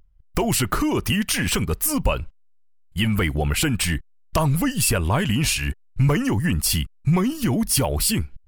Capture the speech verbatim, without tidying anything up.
都是克敌制胜的资本。因为我们深知，当危险来临时，没有运气，没有侥幸。